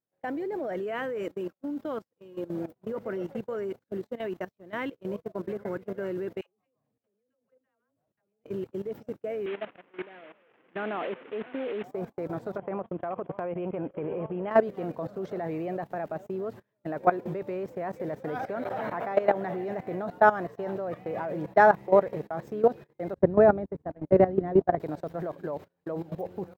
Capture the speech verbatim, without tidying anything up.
¿Cambió la modalidad de, de juntos, eh, digo, por el tipo de solución habitacional en este complejo, por ejemplo, del B P S? El, el déficit que hay de viviendas para jubilados. No, no, es, este es, este, nosotros tenemos un trabajo, tú sabes bien que, que es Dinavi quien construye las viviendas para pasivos, en la cual B P S hace la selección. Acá eran unas viviendas que no estaban siendo este, habilitadas por eh, pasivos, entonces nuevamente se reitera Dinavi para que nosotros lo, lo, lo